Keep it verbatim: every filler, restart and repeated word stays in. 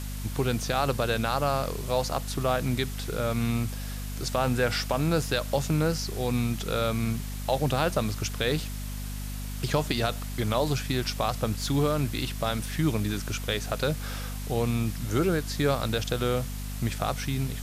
Potenziale bei der NADA raus abzuleiten gibt. Ähm, das war ein sehr spannendes, sehr offenes und ähm, auch unterhaltsames Gespräch. Ich hoffe, ihr habt genauso viel Spaß beim Zuhören, wie ich beim Führen dieses Gesprächs hatte und würde jetzt hier an der Stelle mich verabschieden. Ich